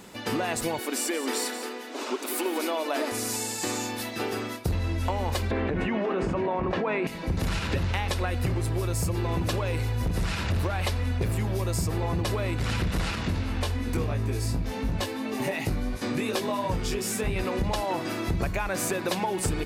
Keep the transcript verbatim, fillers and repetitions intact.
Last one for the series, with the flu and all that. Uh, if you with us along the way, then act like you was with us along the way. Right? If you with us along the way, do it like this. Dear Lord, just saying no more. Like I done said the most, and